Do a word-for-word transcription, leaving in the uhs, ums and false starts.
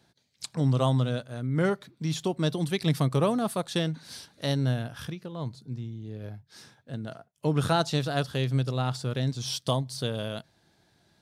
Onder andere uh, Merck, die stopt met de ontwikkeling van coronavaccin. En uh, Griekenland, die uh, een uh, obligatie heeft uitgegeven met de laagste rentestand. Uh,